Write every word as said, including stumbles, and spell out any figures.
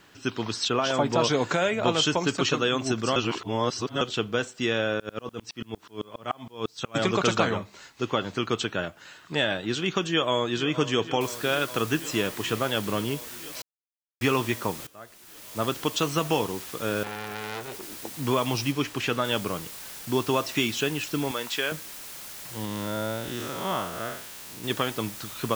wszyscy powystrzelają, Szwajcarzy bo, okej, bo ale wszyscy posiadający broń, że bestie rodem z filmów o Rambo strzelają do każdego. Czekają. Dokładnie, tylko czekają. Nie, jeżeli chodzi o, jeżeli chodzi o Polskę, tradycje posiadania broni są wielowiekowe, tak? Nawet podczas zaborów e, była możliwość posiadania broni. Było to łatwiejsze niż w tym momencie. E, nie pamiętam, chyba